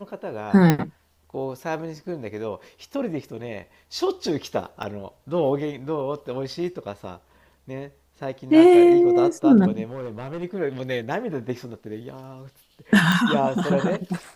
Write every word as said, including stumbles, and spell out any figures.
の方が、はい。こうサービスに来るんだけど、一人で行くとね、しょっちゅう来た。あの、どうおげん、どうって美味しいとかさ、ね、最近なんかいいことあえー、ったとかね、そうなんだ。もうね、まめに来る、もうね、涙出てきそうになってね、いやー、つって、いやー、それね、